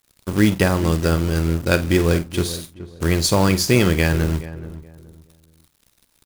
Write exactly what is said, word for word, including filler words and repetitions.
re-download them, and that'd be like just reinstalling Steam again. And